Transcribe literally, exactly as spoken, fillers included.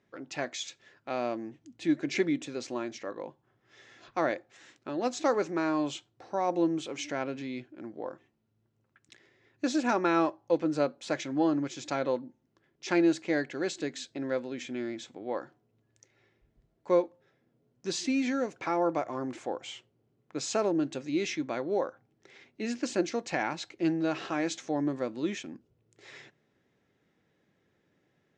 and text um, to contribute to this line struggle. All right, uh, let's start with Mao's problems of strategy and war. This is how Mao opens up section one, which is titled China's Characteristics in Revolutionary Civil War. Quote, "The seizure of power by armed force, the settlement of the issue by war, is the central task in the highest form of revolution.